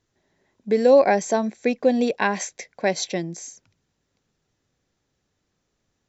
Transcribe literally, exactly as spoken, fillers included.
Below are some frequently asked questions